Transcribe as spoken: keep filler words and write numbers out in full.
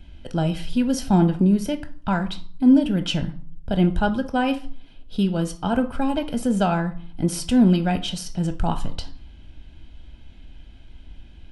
In life, he was fond of music, art, and literature, but in public life, he was autocratic as a czar and sternly righteous as a prophet.